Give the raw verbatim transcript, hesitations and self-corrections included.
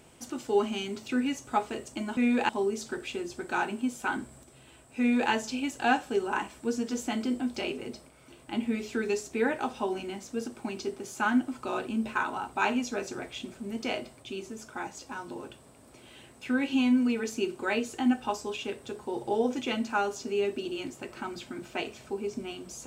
beforehand through his prophets in the Holy Scriptures regarding his Son, who, as to his earthly life, was a descendant of David, and who through the Spirit of holiness was appointed the Son of God in power by his resurrection from the dead, Jesus Christ our Lord. Through him we receive grace and apostleship to call all the Gentiles to the obedience that comes from faith for his name's sake.